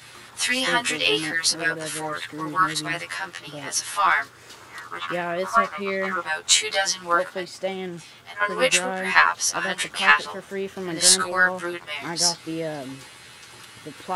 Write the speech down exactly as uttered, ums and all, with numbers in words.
three hundred acres about the fort were worked by the company as a farm, which yeah, it's up here. About two dozen workmen, and on which dry. were perhaps a hundred cattle for free from and a score of broodmares. I got the um, the plot.